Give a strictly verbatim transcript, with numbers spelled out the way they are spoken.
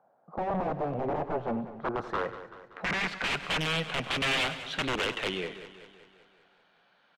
Government बुंहरग्राफोरजों लोगोसे forest गार्डफोरनि थांफानाया सोलिबाय थायो।